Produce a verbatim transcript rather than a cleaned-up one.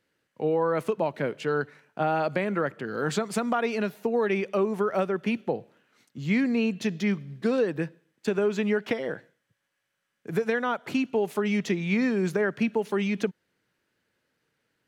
or a football coach, or a band director, or some, somebody in authority over other people. You need to do good to those in your care. They're not people for you to use. They are people for you to